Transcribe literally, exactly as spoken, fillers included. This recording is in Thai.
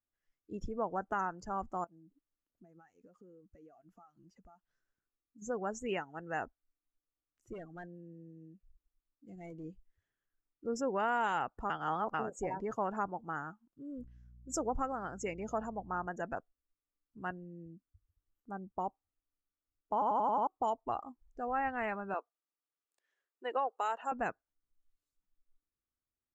อีที่บอกว่าตามชอบตอนใหม่ๆก็คือไปย้อนฟังใช่ปะรู้สึกว่าเสียงมันแบบเสียงมันยังไงดีรู้สึกว่าพักหลังๆเสียงที่เขาทำออกมาอืมรู้สึกว่าพักหลังๆเสียงที่เขาทำออกมามันจะแบบมันมันป๊อปป๊อปป๊อปอะจะว่ายังไงอะมันแบบนึกออกปะถ้าแบบ